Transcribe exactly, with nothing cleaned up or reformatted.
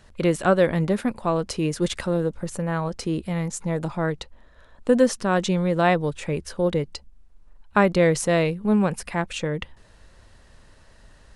It is other and different qualities which color the personality and ensnare the heart, though the stodgy and reliable traits hold it, I dare say, when once captured.